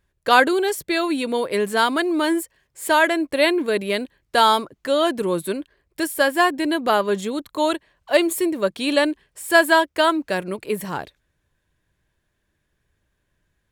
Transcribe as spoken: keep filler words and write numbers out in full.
کارڈونَس پیوٚو یِمَو الزامَن منٛز ساڑن ترٛٮ۪ن ؤرۍ یَن تام قٲد روزُن تہٕ سزا دِنہٕ باووٚجوٗد کوٚر أمۍ سٕنٛدۍ ؤکیلَن سزا کم کرنُک اِظہار۔